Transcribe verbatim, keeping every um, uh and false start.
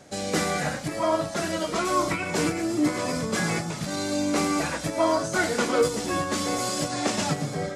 Gotta keep on singing the blues. Gotta keep on singing the blues.